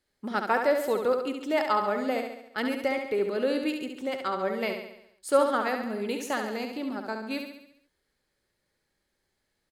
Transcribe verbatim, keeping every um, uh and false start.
म्हाका ते फोटो इतले आवडले आनी तें टेबलूय बी इतलें आवडलें सो हांवें भयणीक सांगलें की म्हाका गिफ्ट